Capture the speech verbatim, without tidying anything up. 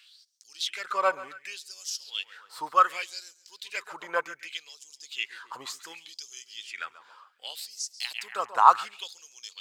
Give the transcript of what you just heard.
পরিষ্কার করার নির্দেশ দেওয়ার সময় সুপারভাইজারের প্রতিটা খুঁটিনাটির দিকে নজর দেখে আমি স্তম্ভিত হয়ে গিয়েছিলাম। অফিস এতটা দাগহীন কখনো মনে হয়